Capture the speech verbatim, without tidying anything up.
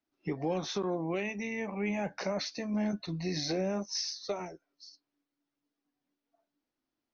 He was already reaccustomed to desert silence.